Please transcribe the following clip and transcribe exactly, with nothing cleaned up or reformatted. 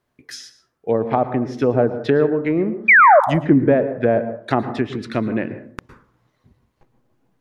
or if Hopkins still has a terrible game, you can bet that competition's coming in.